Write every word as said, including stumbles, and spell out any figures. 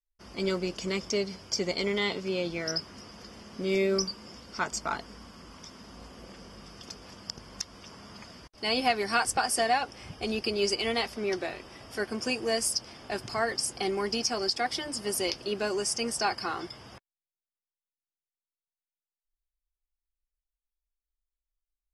and you'll be connected to the internet via your new hotspot. Now you have your hotspot set up, and you can use the internet from your boat. For a complete list of parts and more detailed instructions, visit e boat listings dot com.